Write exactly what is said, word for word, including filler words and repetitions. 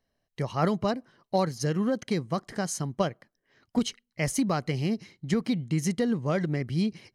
त्योहारों पर और ज़रूरत के वक्त का संपर्क कुछ ऐसी बातें हैं जो कि डिजिटल वर्ल्ड में भी